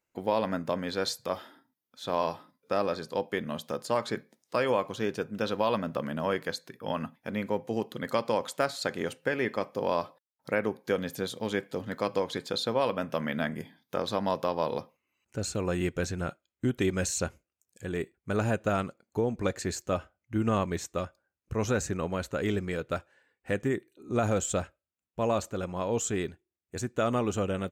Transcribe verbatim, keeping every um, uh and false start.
valmentamisesta saa tällaisista opinnoista, että saako sit, tajuaako siitä, että mitä se valmentaminen oikeasti on. Ja niin kuin on puhuttu, niin katoako tässäkin, jos peli katoaa reduktionistisessa osittelussa, niin katoako itse asiassa se valmentaminenkin tällä samalla tavalla. Tässä ollaan J P siinä ytimessä, eli me lähdetään kompleksista, dynaamista, prosessinomaista ilmiötä heti lähössä palastelemaan osiin, ja sitten analysoidaan näitä